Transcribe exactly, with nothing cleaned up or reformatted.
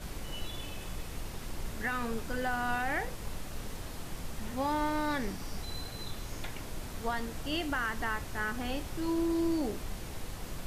brown color one, one के बाद आता है two,